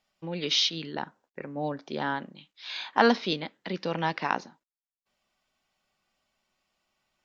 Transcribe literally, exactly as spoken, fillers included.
moglie Scilla per molti anni. Alla fine ritorna a casa.